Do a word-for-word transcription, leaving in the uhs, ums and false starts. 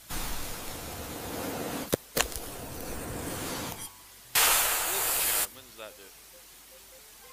When's that do?